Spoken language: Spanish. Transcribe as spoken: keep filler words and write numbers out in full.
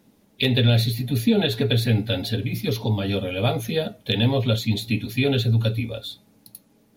Entre las instituciones que presentan servicios con mayor relevancia tenemos las instituciones educativas.